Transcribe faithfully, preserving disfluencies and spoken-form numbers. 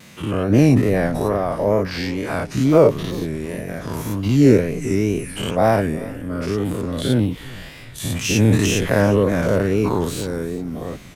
Naturalmente ancora oggi attivi, approfondire e trovare maggiori informazioni, cercando magari